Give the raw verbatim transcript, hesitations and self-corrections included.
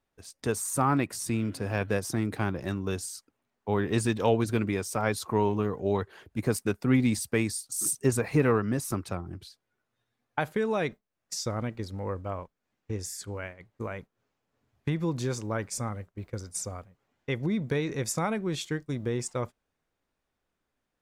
does Sonic seem to have that same kind of endless, or is it always going to be a side scroller, or because the three D space is a hit or a miss sometimes? I feel like Sonic is more about his swag. Like, people just like Sonic because it's Sonic. If we ba- if Sonic was strictly based off